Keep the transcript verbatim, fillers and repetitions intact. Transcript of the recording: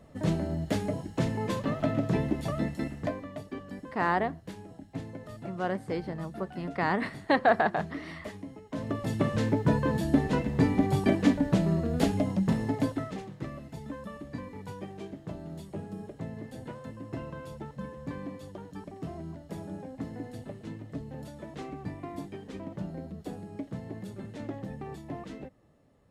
Cara, embora seja, né, um pouquinho cara.